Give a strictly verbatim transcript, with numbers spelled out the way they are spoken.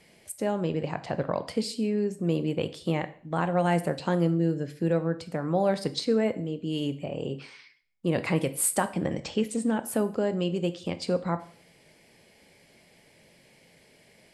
still. Maybe they have tetheral tissues. Maybe they can't lateralize their tongue and move the food over to their molars to chew it. Maybe they, you know, kind of get stuck and then the taste is not so good. Maybe they can't chew it properly.